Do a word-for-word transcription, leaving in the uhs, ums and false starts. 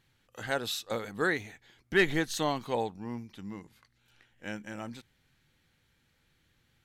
had a, a very big hit song called Room to Move. And, and I'm just